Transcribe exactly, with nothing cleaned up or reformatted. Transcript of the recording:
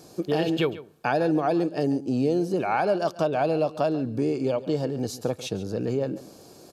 الجو على المعلم أن ينزل على الأقل على الأقل بيعطيها الانستركشنز اللي هي